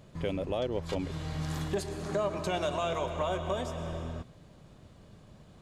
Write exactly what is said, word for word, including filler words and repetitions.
Turn that load off for me. Just go up and turn that load off road, please.